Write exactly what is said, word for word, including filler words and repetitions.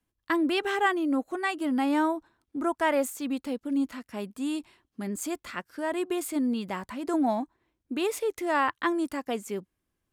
आं बे भारानि न'खौ नागिरनायाव ब्रकारेज सिबिथाइफोरनि थाखाय दि मोनसे थाखोआरि बेसेननि दाथाय दङ, बे सैथोआ आंनि थाखाय जोबोद